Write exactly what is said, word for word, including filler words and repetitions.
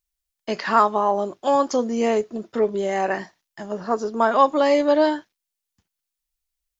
Ik haw al in oantal diëten probearre en wat hat it my oplevere?